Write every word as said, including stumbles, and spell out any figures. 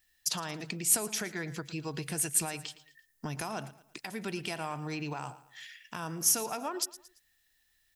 time. It can be so triggering for people because it's like, my God, everybody get on really well. Um, so I want